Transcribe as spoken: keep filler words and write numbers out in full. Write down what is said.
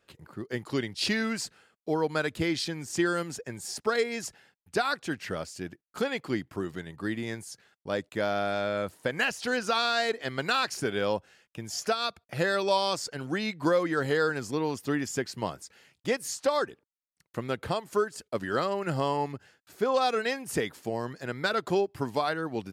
including chews, oral medications, serums, and sprays. Doctor-trusted, clinically proven ingredients like uh, finasteride and minoxidil can stop hair loss and regrow your hair in as little as three to six months. Get started from the comfort of your own home. Fill out an intake form, and a medical provider will